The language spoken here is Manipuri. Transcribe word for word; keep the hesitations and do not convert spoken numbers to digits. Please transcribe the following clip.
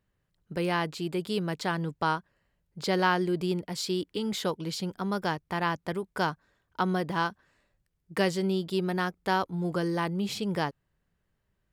ꯕꯌꯥꯖꯤꯗꯒꯤ ꯃꯆꯥꯅꯨꯄꯥ ꯖꯂꯥꯂꯨꯗꯗꯤꯟ ꯑꯁꯤ ꯏꯪ ꯁꯣꯛ ꯂꯤꯁꯤꯡ ꯑꯃꯒ ꯇꯔꯥꯇꯔꯨꯛꯀ ꯑꯃꯗ ꯘꯖꯅꯤꯒꯤ ꯃꯅꯥꯛꯇ ꯃꯨꯘꯜ ꯂꯥꯟꯃꯤꯁꯤꯡꯒ